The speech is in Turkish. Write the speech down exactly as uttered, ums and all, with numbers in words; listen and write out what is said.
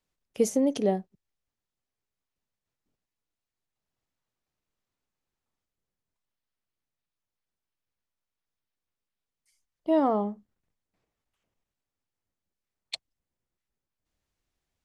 Kesinlikle. Ya